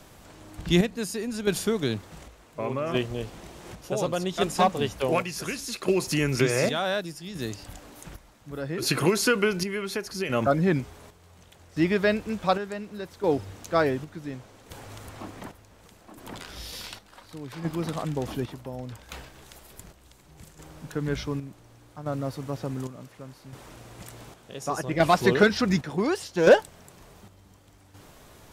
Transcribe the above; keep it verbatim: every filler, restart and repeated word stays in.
Hier hinten ist eine Insel mit Vögeln. Oh, die sehe ich nicht. Das ist aber nicht in Fahrtrichtung. Boah, die ist richtig groß, die Insel. Hä? Ja, ja, die ist riesig. Wo da hin? Das ist die größte, die wir bis jetzt gesehen haben. Dann hin. Segelwenden, Paddelwenden, let's go. Geil, gut gesehen. So, ich will eine größere Anbaufläche bauen. Dann können wir schon Ananas und Wassermelonen anpflanzen. Ist das Digga, was, wir können schon die größte?